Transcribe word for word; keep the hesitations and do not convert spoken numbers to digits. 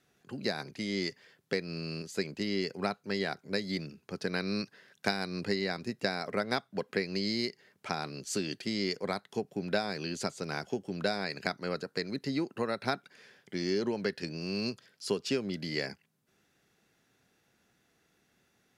ทุกอย่างที่เป็นสิ่งที่รัฐไม่อยากได้ยินเพราะฉะนั้นการพยายามที่จะระงับบทเพลงนี้ผ่านสื่อที่รัฐควบคุมได้หรือศาสนาควบคุมได้นะครับไม่ว่าจะเป็นวิทยุโทรทัศน์หรือรวมไปถึงโซเชียลมีเดีย